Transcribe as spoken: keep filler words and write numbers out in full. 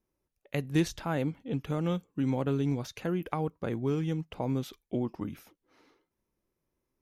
At this time, internal remodeling was carried out by William Thomas Oldreeve.